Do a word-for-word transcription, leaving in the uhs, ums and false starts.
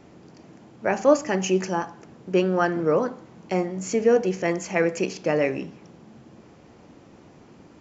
Raffles Country Club Beng Wan Road and Civil Defence Heritage Gallery